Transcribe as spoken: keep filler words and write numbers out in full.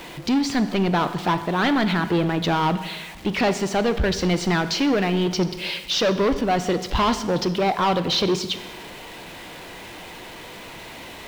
do something about the fact that I'm unhappy in my job because this other person is now too, and I need to show both of us that it's possible to get out of a shitty situation.